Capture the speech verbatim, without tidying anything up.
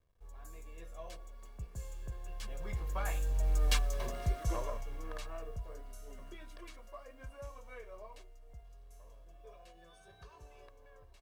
My nigga, it's over. And we can fight. Hold on. Bitch, we can fight in this elevator, ho.